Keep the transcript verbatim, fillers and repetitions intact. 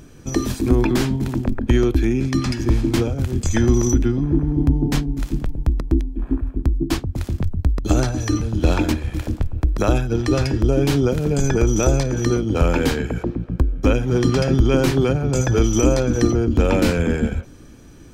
It's no good, you're teasing like you do. Lie, lie, lie, lie, lie, lie, lie, lie, lie, lie, lie, lie, lie, lie, lie, lie, lie, lie.